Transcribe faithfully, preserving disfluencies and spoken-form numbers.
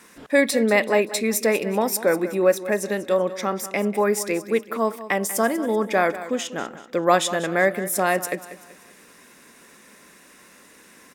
Putin met late Tuesday in Moscow with U S President Donald Trump's envoy Steve Witkoff and son-in-law Jared Kushner. The Russian and American sides